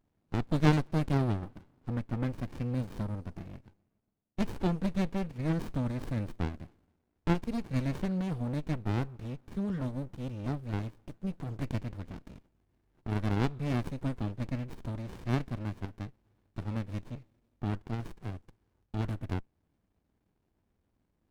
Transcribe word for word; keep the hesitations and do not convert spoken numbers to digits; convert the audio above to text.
आपको क्या लगता है क्या हुआ होगा? हमें कमेंट सेक्शन में जरूर बताइएगा। एक कॉम्प्लिकेटेड रियल स्टोरी से इंस्पायर है। आखिर एक रिलेशन में होने के बाद भी क्यों लोगों की लव लाइफ इतनी कॉम्प्लिकेटेड हो जाती है? और अगर आप भी ऐसी कोई कॉम्प्लिकेटेड स्टोरी शेयर करना चाहते हैं तो हमें भेजिए पॉडकास्ट